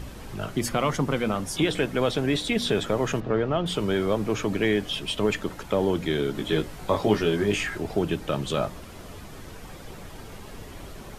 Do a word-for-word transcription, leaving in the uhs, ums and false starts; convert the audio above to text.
Да. И с хорошим провинансом. Если для вас инвестиция, с хорошим провинансом, и вам душу греет строчка в каталоге, где похожая вещь уходит там за